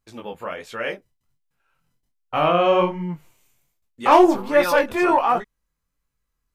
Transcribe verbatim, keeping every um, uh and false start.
reasonable price, right? Um. Yeah, oh yes, I do. Uh,